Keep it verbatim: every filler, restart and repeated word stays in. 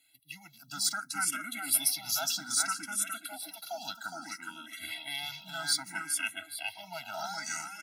You would, the start time of the movie was listed as actually the start time of the Coca-Cola commercial. And, you know, so for, oh my God.